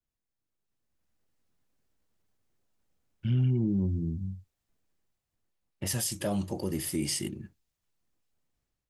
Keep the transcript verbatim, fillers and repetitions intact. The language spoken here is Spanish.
Mm, esa sí está un poco difícil.